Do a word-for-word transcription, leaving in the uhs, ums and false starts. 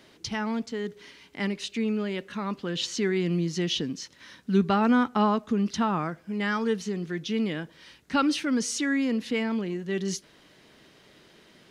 talented and extremely accomplished Syrian musicians. Lubana Al-Kuntar, who now lives in Virginia, comes from a Syrian family that is